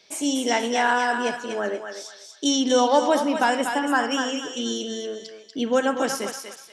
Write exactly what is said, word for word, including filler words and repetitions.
Sí, la niña diecinueve. Y luego, pues mi padre está en Madrid y, y bueno, pues es,